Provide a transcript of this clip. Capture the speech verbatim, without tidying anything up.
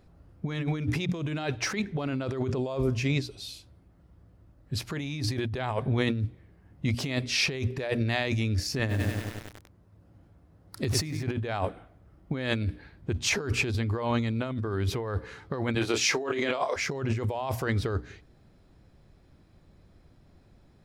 when, when people do not treat one another with the love of Jesus. It's pretty easy to doubt when you can't shake that nagging sin. It's easy to doubt when the church isn't growing in numbers, or, or when there's a shortage, shortage of offerings, or